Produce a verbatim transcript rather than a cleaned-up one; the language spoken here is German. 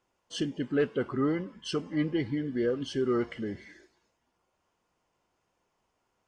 Sind die Blätter grün, zum Ende hin werden sie rötlich.